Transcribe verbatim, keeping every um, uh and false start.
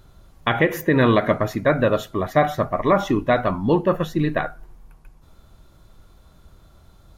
Aquests tenen la capacitat de desplaçar-se per la ciutat amb molta facilitat.